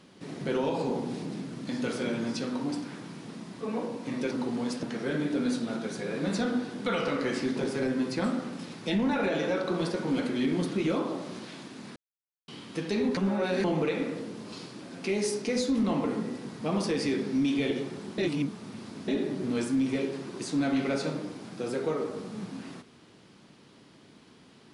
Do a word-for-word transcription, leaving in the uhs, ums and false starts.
Pero ojo, en tercera dimensión como esta. ¿Cómo? En ter como esta, que realmente no es una tercera dimensión, pero tengo que decir tercera dimensión. En una realidad como esta, como la que vivimos tú y yo, te tengo un nombre. ¿Qué es, qué es un nombre? Vamos a decir Miguel. No es Miguel, es una vibración. ¿Estás de acuerdo?